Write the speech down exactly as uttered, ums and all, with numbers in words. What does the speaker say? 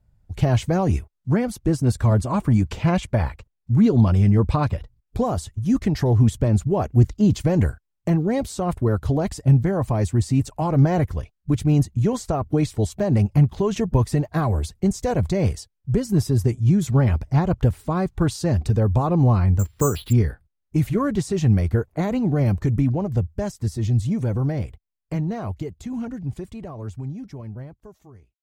Cash value. Ramps business cards offer you cash back, real money in your pocket. Plus, you control who spends what with each vendor. And Ramps software collects and verifies receipts automatically, which means you'll stop wasteful spending and close your books in hours instead of days. Businesses that use Ramp add up to five percent to their bottom line the first year. If you're a decision maker, adding Ramp could be one of the best decisions you've ever made. And now get two hundred fifty dollars when you join Ramp for free.